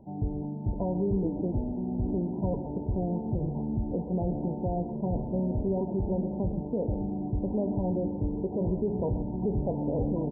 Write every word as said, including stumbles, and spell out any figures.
Our rheumatics through health supporting information shares, counselling for young people under twenty-six. There's no kind of, it's going to be difficult, this subject.